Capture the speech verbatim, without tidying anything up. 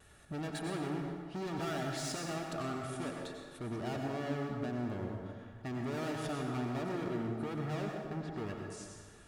The next morning, he and I set out on foot for the Admiral Benbow, and there I found my mother in good health and spirits.